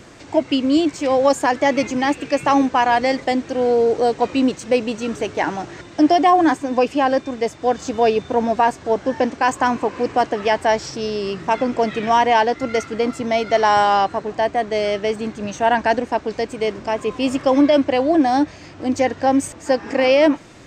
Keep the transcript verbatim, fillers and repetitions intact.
Copii mici, o, o saltea de gimnastică sau un paralel pentru uh, copii mici, baby gym se cheamă. Întotdeauna voi fi alături de sport și voi promova sportul, pentru că asta am făcut toată viața și fac în continuare alături de studenții mei de la Facultatea de Vest din Timișoara, în cadrul Facultății de Educație Fizică, unde împreună încercăm să creăm